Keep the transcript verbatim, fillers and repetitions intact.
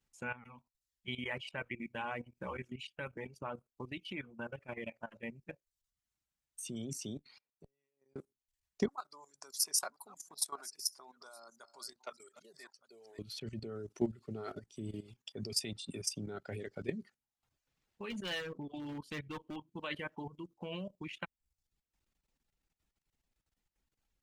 E a estabilidade, então existe também os lados positivos, né, da carreira acadêmica. Sim, sim. Tem uma dúvida, você sabe como funciona a questão da, da aposentadoria dentro do, do servidor público na, que, que é docente assim, na carreira acadêmica? Pois é, o servidor público vai de acordo com o estado.